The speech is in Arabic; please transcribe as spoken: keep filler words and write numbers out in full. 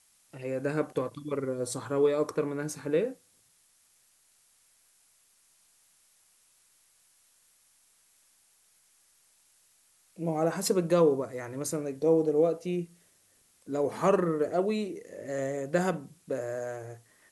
هي دهب تعتبر صحراوية اكتر منها ساحلية. ما هو على حسب الجو بقى، يعني مثلا الجو دلوقتي لو حر قوي، آه، دهب آه،